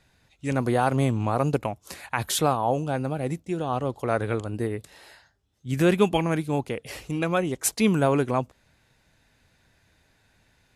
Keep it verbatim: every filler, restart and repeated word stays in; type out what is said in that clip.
இதை நம்ம யாருமே மறந்துட்டோம். ஆக்சுவலாக அவங்க அந்த மாதிரி அதிதீவிர ஆர்வ கோளாறுகள் வந்து இது வரைக்கும் போன வரைக்கும் ஓகே, இந்த மாதிரி எக்ஸ்ட்ரீம் லெவலுக்கெலாம்